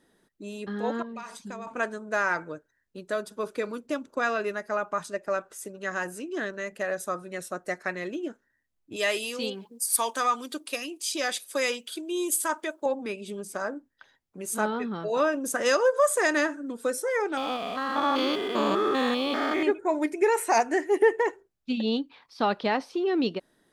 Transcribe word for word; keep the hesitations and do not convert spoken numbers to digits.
e pouca Ah, parte ficava sim. para dentro da água. Então, tipo, eu fiquei muito tempo com ela ali naquela parte daquela piscininha rasinha, né? Que era só, vinha só até a canelinha. E aí o Sim. sol tava muito quente, e acho que foi aí que me sapecou mesmo, sabe? Me Aham. sapecou, me sa- eu e você, né? Não foi só eu, não. Ficou muito engraçada. Sim, só que é assim, amiga.